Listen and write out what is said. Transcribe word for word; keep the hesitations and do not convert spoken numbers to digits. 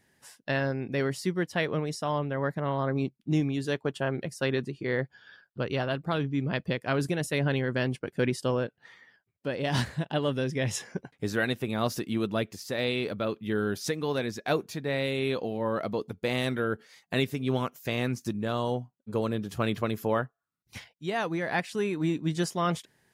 and they were super tight when we saw them. They're working on a lot of mu- new music, which I'm excited to hear. But yeah, that'd probably be my pick. I was going to say Honey Revenge, but Cody stole it. But yeah, I love those guys. Is there anything else that you would like to say about your single that is out today, or about the band, or anything you want fans to know going into twenty twenty-four? Yeah, we are actually, we, we just launched